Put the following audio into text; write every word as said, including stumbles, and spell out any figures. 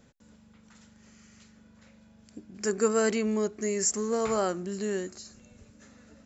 да говори матные слова блядь